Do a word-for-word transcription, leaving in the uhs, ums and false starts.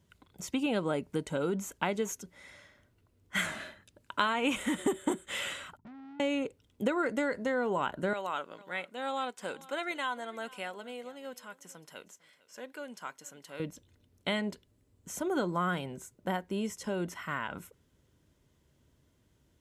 Speaking of, like, the toads, I just, I, I, there were, there, there are a lot, there are a lot of them, right? There are a lot of toads, but every now and then I'm like, okay, let me, let me go talk to some toads. So I'd go and talk to some toads, and some of the lines that these toads have